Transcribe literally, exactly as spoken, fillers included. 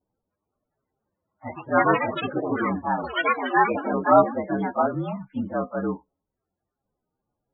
Aquestes Àfrica Oriental, des d'Europa i Lapònia fins al Perú.